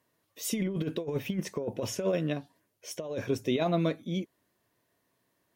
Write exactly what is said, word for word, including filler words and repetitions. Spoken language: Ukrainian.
Всі люди того фінського поселення стали християнами і